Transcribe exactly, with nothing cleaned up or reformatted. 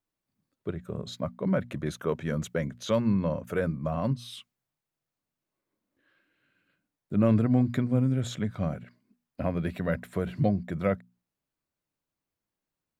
For ikke å snakke om erkebiskop Jøns Bengtsson og frendene hans. Den andre munken var en røslig kar. Hadde det ikke vært for munkedrakt